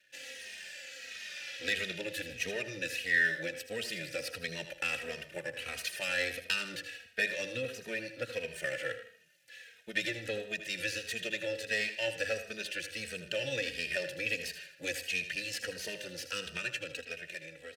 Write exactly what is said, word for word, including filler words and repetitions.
Later in the bulletin, Jordan is here with sports news that's coming up at around quarter past five, and beg on nuach going the column further. We begin though with the visit to Donegal today of the Health Minister Stephen Donnelly. He held meetings with G Ps, consultants and management at Letterkenny University.